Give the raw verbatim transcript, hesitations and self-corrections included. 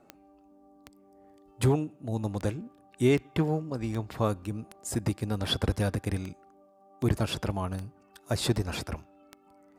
June മൂന്ന് മുതൽ ഏറ്റവും അധികം ഭാഗ്യം സിദ്ധിക്കുന്ന നക്ഷത്രജാതകരിൽ ഒരു നക്ഷത്രമാണ് അശ്വതി നക്ഷത്രം.